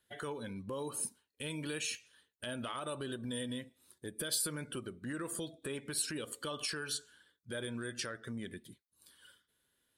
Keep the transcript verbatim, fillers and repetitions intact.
in both English and Arabi Lebanese, a testament to the beautiful tapestry of cultures that enrich our community.